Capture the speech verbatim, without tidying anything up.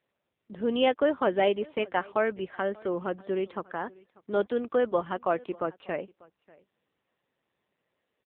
ধুনীয়াকৈ সজাই দিছে কাষৰ বিশাল চৌহদজুৰি থকা নতুনকৈ বহা কৰ্তৃপক্ষই।